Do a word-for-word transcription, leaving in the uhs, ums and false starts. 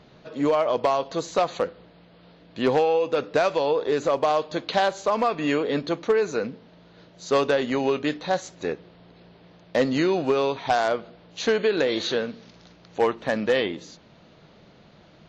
You are about to suffer. Behold, the devil is about to cast some of you into prison, so that you will be tested, and you will have tribulation for ten days.